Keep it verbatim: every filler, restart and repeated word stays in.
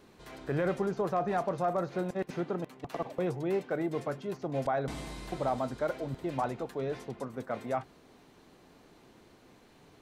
तिलियर police और साथ ही यहाँ पर साइबर सेल ने क्षेत्र में खोए हुए करीब पच्चीस मोबाइल को बरामद कर उनके मालिकों को सुपुर्द कर दिया।